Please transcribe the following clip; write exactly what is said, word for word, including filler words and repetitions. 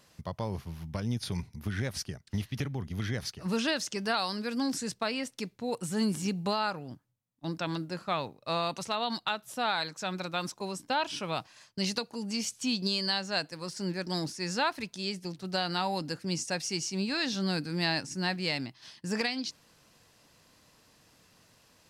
попал в больницу в Ижевске. Не в Петербурге, в Ижевске. В Ижевске, да. Он вернулся из поездки по Занзибару. Он там отдыхал. По словам отца Александра Донского-старшего, значит, около десяти дней назад его сын вернулся из Африки, ездил туда на отдых вместе со всей семьей, с женой и двумя сыновьями. Заграничный